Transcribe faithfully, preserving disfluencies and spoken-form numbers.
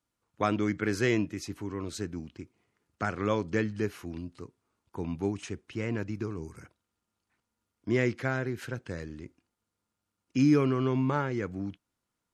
Quando i presenti si furono seduti, parlò del defunto con voce piena di dolore. Miei cari fratelli, io non ho mai avuto